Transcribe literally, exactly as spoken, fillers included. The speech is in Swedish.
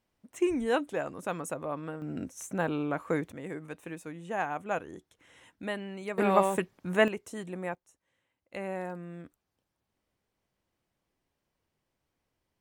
ting egentligen. Och sen man säger bara, men snälla skjut mig i huvudet för du är så jävla rik. Men jag vill ja. vara för, väldigt tydlig med att ehm,